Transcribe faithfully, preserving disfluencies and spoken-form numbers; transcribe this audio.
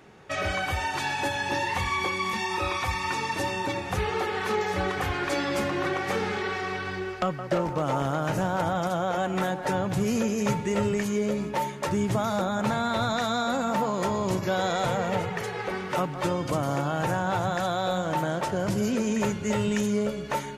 अब दोबारा न कभी दिल ये दीवाना होगा, अब दोबारा न कभी दिल ये